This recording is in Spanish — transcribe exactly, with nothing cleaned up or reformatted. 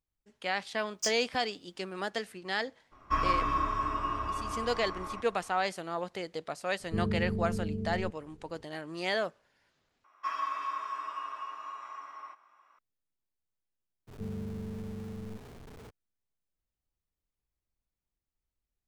que haya un tryhard y, y que me mate al final. Eh, y sí, siento que al principio pasaba eso, ¿no? ¿A vos te, te pasó eso, no querer jugar solitario por un poco tener miedo?